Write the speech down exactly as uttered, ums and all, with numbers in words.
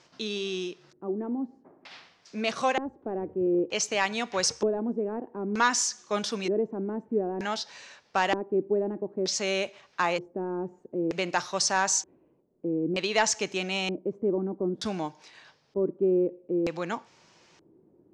y aunamos mejoras para que este año pues, podamos llegar a más consumidores, a más ciudadanos, para que puedan acogerse a estas eh, ventajosas eh, medidas que tiene este bono consumo. Porque, eh, bueno,